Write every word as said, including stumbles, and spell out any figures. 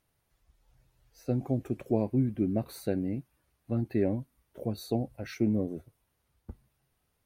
cinquante-trois rue de Marsanais, vingt et un, trois cents à Chenôve